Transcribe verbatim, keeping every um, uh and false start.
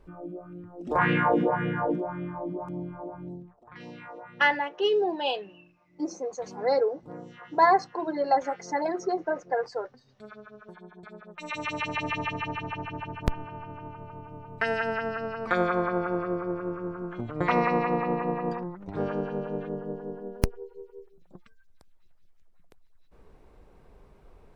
En aquell moment, i sense saber-ho, va descobrir les excel·lències dels calçots.